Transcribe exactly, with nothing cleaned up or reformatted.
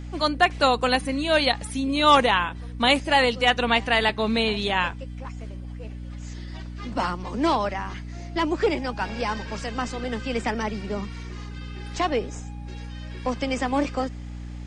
En contacto con la señora, señora, maestra del teatro, maestra de la comedia. ¿Qué clase de mujer? Vamos, Nora. Las mujeres no cambiamos por ser más o menos fieles al marido. Ya ves, vos tenés amores con...